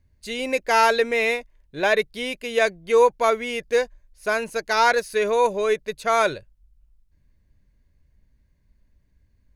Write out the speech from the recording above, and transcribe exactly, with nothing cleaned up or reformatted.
चीन कालमे लड़कीक यज्ञोपवीत संस्कार सेहो होइत छल।